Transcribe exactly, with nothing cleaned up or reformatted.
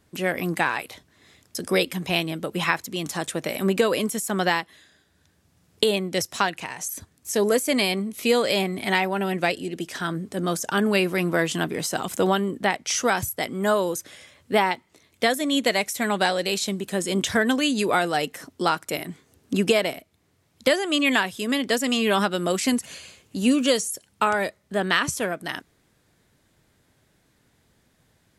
and guide. It's a great companion, but we have to be in touch with it. And we go into some of that in this podcast. So listen in, feel in, and I want to invite you to become the most unwavering version of yourself, the one that trusts, that knows, that doesn't need that external validation because internally you are like locked in. You get it. It doesn't mean you're not human. It doesn't mean you don't have emotions. You just are the master of them.